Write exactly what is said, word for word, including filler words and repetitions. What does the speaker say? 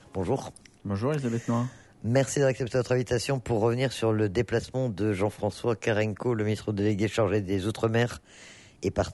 Bonjour. Bonjour Elisabeth Noir. Merci d'accepter notre invitation pour revenir sur le déplacement de Jean-François Carenco, le ministre délégué chargé des Outre-mer, et parti